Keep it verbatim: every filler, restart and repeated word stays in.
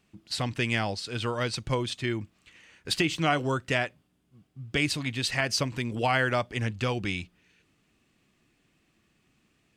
something else, as or as opposed to a station that I worked at basically just had something wired up in Adobe